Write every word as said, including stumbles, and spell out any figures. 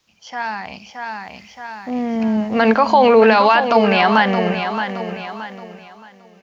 ใช่ใช่ใช่มันก็คงรู้แล้วว่าตรงเนี้ยมันตรงเนี้ยมันตรงเนี้ยมัน